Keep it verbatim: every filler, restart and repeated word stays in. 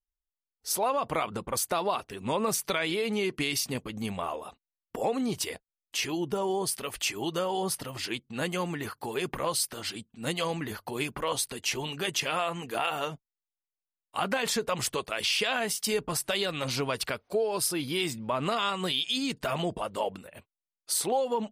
Слова, правда, простоваты, но настроение песня поднимала. Помните? «Чудо-остров, чудо-остров, жить на нем легко и просто, жить на нем легко и просто, чунга-чанга». А дальше там что-то о счастье, постоянно жевать кокосы, есть бананы и тому подобное. Словом,